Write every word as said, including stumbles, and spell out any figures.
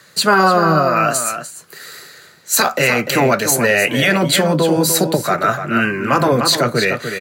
します。さあ、えー、今日はですね、家のちょうど外かな、うん、窓の近くで